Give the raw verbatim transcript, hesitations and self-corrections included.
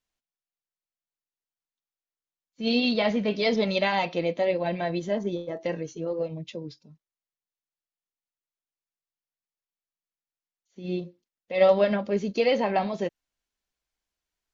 Sí, ya si te quieres venir a Querétaro, igual me avisas y ya te recibo con mucho gusto. Sí, pero bueno, pues si quieres hablamos.